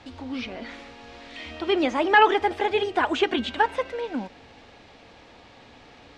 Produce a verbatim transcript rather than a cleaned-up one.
Kůže. To by mě zajímalo, kde ten Freddy lítá. Už je pryč dvacet minut.